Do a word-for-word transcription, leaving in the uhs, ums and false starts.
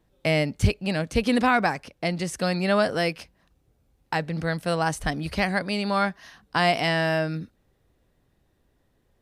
and take, you know, taking the power back and just going, you know what, like, I've been burned for the last time. You can't hurt me anymore. I am